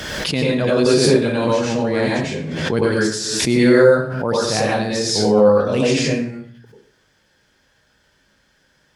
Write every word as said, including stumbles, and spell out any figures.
can elicit an emotional reaction, whether it's fear or sadness or elation